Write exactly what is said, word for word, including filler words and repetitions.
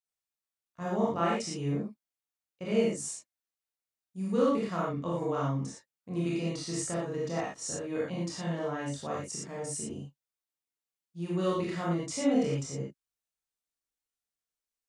I won't lie to you. It is. You will become overwhelmed when you begin to discover the depths of your internalized white supremacy. You will become intimidated.